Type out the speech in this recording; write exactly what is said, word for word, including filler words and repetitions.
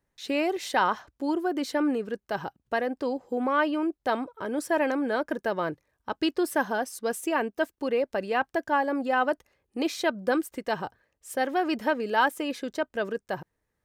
शेर् शाह् पूर्वदिशं निवृत्तः, परन्तु हुमायून् तम् अनुसरणं न कृतवान्, अपितु सः स्वस्य अन्तःपुरे पर्याप्तकालं यावत् निश्शब्दं स्थितः, सर्वविधविलासेषु च प्रवृत्तः।